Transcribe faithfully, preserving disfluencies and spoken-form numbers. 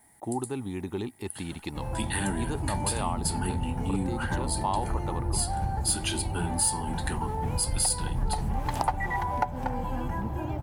കൂടുതൽ വീടുകളിൽ എത്തിയിരിക്കുന്നു. ഇത് നമ്മുടെ ആളുകൾക്ക്, പ്രത്യേകിച്ച് പാവപ്പെട്ടവർക്കും